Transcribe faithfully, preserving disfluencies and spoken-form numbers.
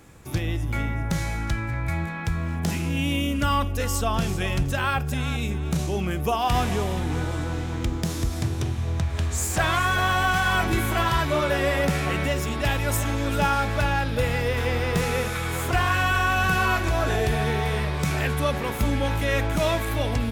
Svegli, di notte so inventarti come voglio. Sa di fragole e desiderio sulla pelle. Fragole è il tuo profumo che confonde.